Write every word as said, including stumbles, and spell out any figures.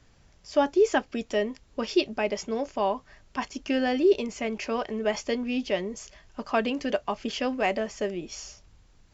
swathes of Britain were hit by the snowfall, particularly in central and western regions, according to the official weather service